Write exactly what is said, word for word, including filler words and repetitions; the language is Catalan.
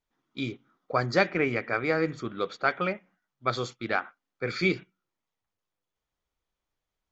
I, quan ja creia que havia vençut l'obstacle, va sospirar: per fi!